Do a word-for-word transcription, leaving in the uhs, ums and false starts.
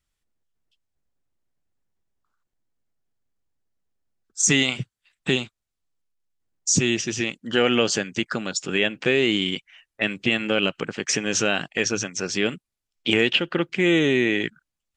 Sí, sí, sí, sí, sí. Yo lo sentí como estudiante y entiendo a la perfección esa, esa sensación. Y de hecho creo que